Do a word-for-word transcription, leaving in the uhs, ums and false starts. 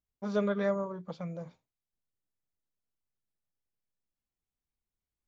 Generally हमें वही पसंद है।